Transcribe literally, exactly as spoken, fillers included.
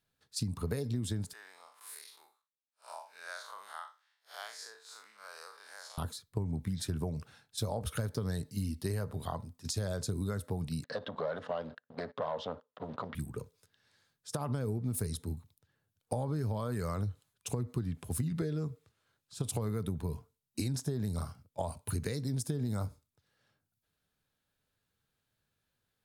sine privatlivsindstillinger på Facebook. På en mobiltelefon. Så opskrifterne i det her program, det tager altså udgangspunkt i, at du gør det fra en webbrowser på en computer. Start med at åbne Facebook. Oppe i højre hjørne, tryk på dit profilbillede, så trykker du på indstillinger og privatindstillinger.